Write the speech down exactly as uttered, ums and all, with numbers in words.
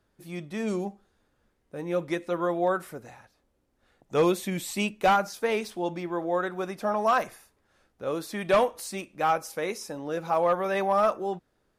If you do, then you'll get the reward for that. Those who seek God's face will be rewarded with eternal life. Those who don't seek God's face and live however they want will